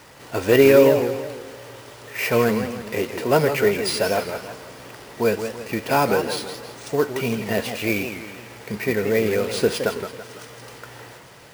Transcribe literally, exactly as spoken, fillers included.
a video showing a telemetry setup with Futaba's fourteen S G computer radio system.